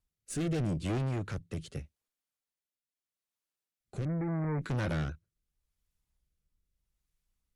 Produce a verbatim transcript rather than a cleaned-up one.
ついでに牛乳買ってきて。コンビニに行くなら、